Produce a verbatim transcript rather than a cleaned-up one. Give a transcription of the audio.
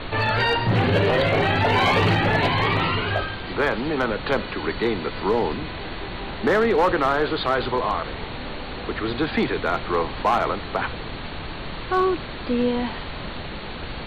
Then, in an attempt to regain the throne, Mary organized a sizable army, which was defeated after a violent battle. Oh, dear.